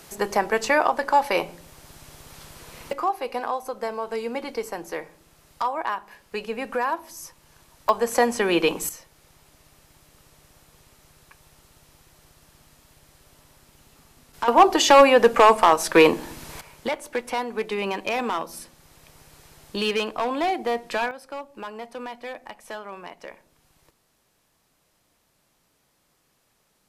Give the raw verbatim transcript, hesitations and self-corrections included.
the temperature of the coffee. The coffee can also demo the humidity sensor. Our app will give you graphs of the sensor readings. I want to show you the profile screen. Let's pretend we're doing an air mouse, leaving only the gyroscope, magnetometer, accelerometer.